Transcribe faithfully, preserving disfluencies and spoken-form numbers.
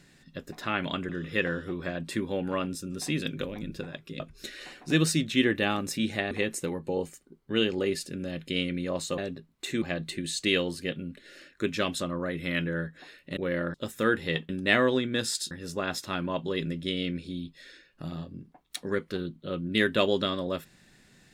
at the time, under hitter who had two home runs in the season going into that game. I was able to see Jeter Downs. He had hits that were both really laced in that game. He also had two had two steals, getting good jumps on a right-hander, and where a third hit narrowly missed his last time up late in the game. He um, ripped a, a near double down the left